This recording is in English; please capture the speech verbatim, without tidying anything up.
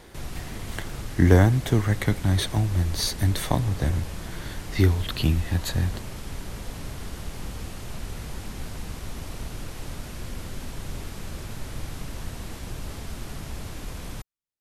"Learn to recognize omens and follow them," the old king had said.